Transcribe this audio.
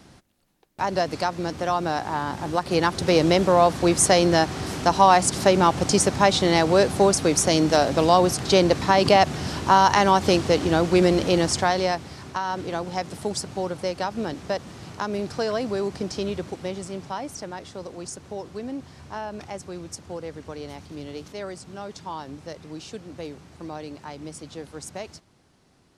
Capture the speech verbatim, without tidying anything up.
Under the government that I'm, a, uh, I'm lucky enough to be a member of, we've seen the, the highest female participation in our workforce. We've seen the, the lowest gender pay gap, uh, and I think that, you know, women in Australia, um, you know, have the full support of their government. But I mean, clearly we will continue to put measures in place to make sure that we support women um, as we would support everybody in our community. There is no time that we shouldn't be promoting a message of respect.